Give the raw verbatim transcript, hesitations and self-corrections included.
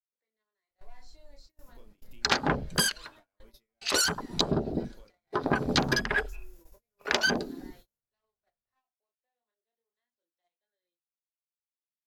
แต่ว่าชื่อชื่อมัน